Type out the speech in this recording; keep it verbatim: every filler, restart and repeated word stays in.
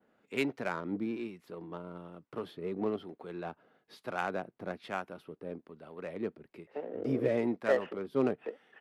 Entrambi, insomma, proseguono su quella strada tracciata a suo tempo da Aurelio perché Eh, eh diventano sì, persone sì.